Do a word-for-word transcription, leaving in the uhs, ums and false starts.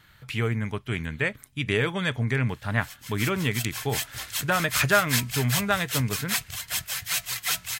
비어있는 것도 있는데 이 내역은 왜 공개를 못하냐 뭐 이런 얘기도 있고 그다음에 가장 좀 황당했던 것은